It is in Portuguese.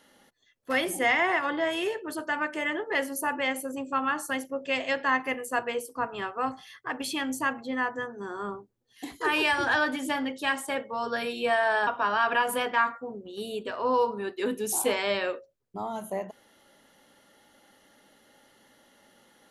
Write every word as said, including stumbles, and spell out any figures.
Pois é, olha aí, pois eu tava querendo mesmo saber essas informações, porque eu tava querendo saber isso com a minha avó. A bichinha não sabe de nada, não. Aí ela, ela dizendo que a cebola ia, a palavra, azedar a comida. Oh, meu Deus do céu. Nossa, é